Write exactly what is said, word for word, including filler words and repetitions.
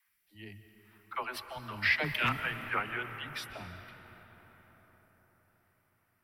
qui est correspondant chacun à une période distincte.